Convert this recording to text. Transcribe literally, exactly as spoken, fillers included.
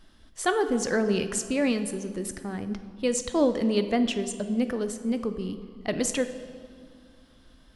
Some of his early experiences of this kind he has told in the Adventures of Nicholas Nickleby at Mister